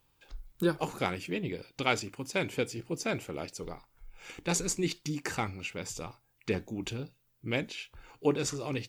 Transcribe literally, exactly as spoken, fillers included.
Ja. Auch gar nicht wenige. dreißig Prozent, vierzig Prozent vielleicht sogar. Das ist nicht die Krankenschwester, der gute Mensch. Und es ist auch nicht